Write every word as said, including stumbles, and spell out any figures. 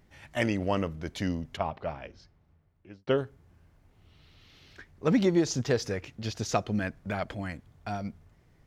any one of the two top guys. Is there? Let me give you a statistic just to supplement that point. Um,